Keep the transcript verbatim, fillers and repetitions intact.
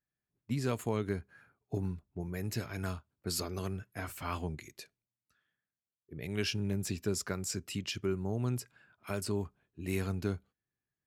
dieser Folge um Momente einer besonderen Erfahrung geht. Im Englischen nennt sich das Ganze Teachable Moment, also lehrende